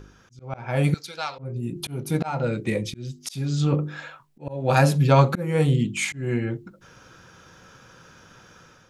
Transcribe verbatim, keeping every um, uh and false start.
之外，还有一个最大的问题，就是最大的点，其实其实是我我还是比较更愿意去